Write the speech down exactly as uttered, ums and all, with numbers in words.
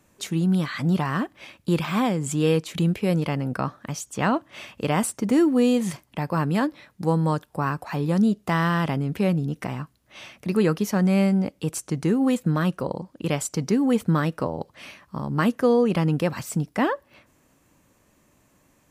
줄임이 아니라 it has의 줄임 표현이라는 거 아시죠? It has to do with 라고 하면 무엇 무엇과 관련이 있다라는 표현이니까요. 그리고 여기서는 it's to do with Michael. It has to do with Michael. 어, Michael이라는 게 왔으니까